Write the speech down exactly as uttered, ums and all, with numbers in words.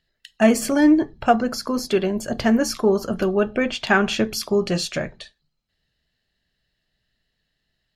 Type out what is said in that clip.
Iselin public school students attend the schools of the Woodbridge Township School District.